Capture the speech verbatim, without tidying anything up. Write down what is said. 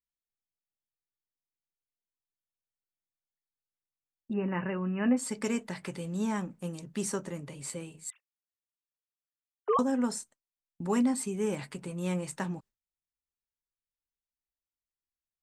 Y en las reuniones secretas que tenían en el piso treinta y seis, todas las buenas ideas que tenían estas mujeres